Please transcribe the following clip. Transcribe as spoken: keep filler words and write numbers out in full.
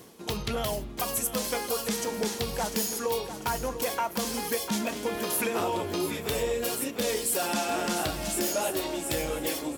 Un plan, baptiste pour faire protection, mon pour cadre flow. I don't care avant d'arriver à mettre contre le fléau. Avant pour vivre dans ce pays, ça, c'est pas des misères, on est pour